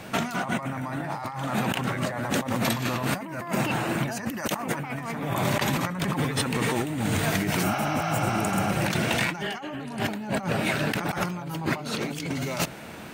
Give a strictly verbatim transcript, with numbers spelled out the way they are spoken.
apa namanya arahan ataupun rencana Pan untuk mendorong kader, ya saya tidak tahu kan ini siapa. Itu kan nanti keputusan ketua umum gitu. Nah kalau memang ternyata katakanlah nama Pak C juga